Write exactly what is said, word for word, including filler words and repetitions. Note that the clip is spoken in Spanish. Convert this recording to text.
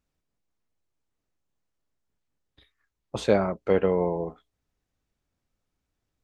O sea, pero